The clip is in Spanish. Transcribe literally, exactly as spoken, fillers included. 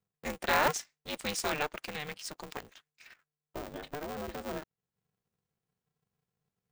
entradas y fui sola porque nadie me quiso acompañar.